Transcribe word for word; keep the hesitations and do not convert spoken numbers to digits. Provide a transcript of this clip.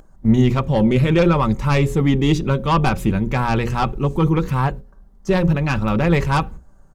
มีครับผมมีให้เลือกระหว่างไทยสวีดิชแล้วก็แบบศรีลังกาเลยครับรบกวนคุณลูกค้าแจ้งพนักงานของเราได้เลยครับ